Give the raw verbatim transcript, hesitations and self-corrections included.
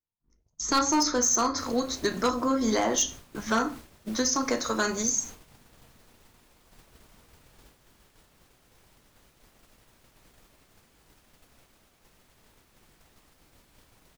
cinq cent soixante route de Borgo Village, vingt, deux cent quatre-vingt-dix,